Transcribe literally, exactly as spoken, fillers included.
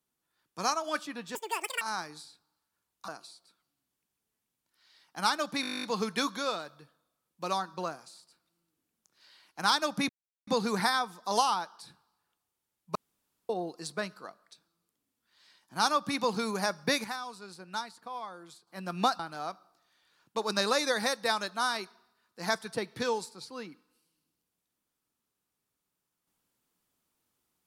But I don't want you to just look at my eyes. Blessed. And I know people who do good but aren't blessed. And I know people who have a lot but their soul is bankrupt. And I know people who have big houses and nice cars and the money up, but when they lay their head down at night, they have to take pills to sleep.